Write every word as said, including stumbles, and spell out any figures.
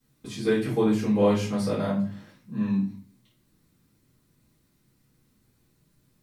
چیزایی که خودشون باهاش مثلا